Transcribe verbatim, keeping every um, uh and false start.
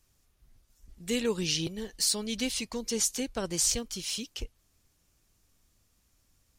Dès l'origine, son idée fut contestée par des scientifiques.